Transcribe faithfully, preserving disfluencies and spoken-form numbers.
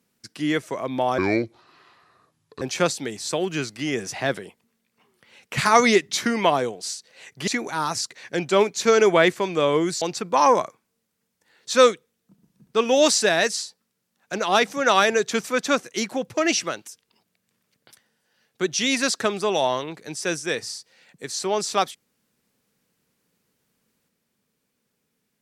gear for a mile. And trust me, soldier's gear is heavy. Carry it two miles. Get to ask and don't turn away from those who want to borrow. So the law says an eye for an eye and a tooth for a tooth, equal punishment. But Jesus comes along and says this: if someone slaps